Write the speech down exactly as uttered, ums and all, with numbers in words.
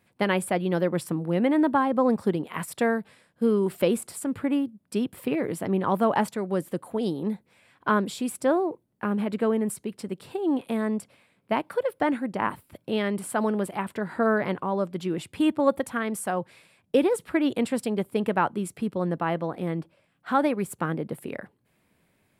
Then I said, you know, there were some women in the Bible, including Esther, who faced some pretty deep fears. I mean, although Esther was the queen, um, she still um, had to go in and speak to the king, and that could have been her death. And someone was after her and all of the Jewish people at the time. So it is pretty interesting to think about these people in the Bible and how they responded to fear.